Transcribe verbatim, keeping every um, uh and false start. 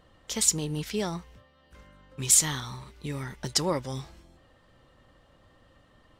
Kiss made me feel. Misao, you're adorable.